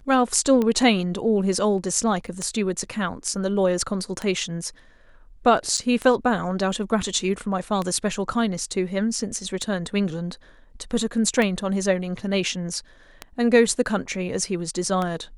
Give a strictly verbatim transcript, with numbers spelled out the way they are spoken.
Ralph still retained all his old dislike of the steward's accounts and the lawyer's consultations, but he felt bound, out of gratitude for my father's special kindness to him since his return to England, to put a constraint on his own inclinations, and go to the country as he was desired.